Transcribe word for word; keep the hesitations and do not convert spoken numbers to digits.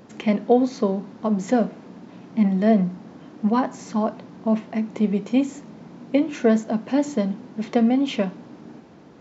can also observe and learn what sort of activities interest a person with dementia.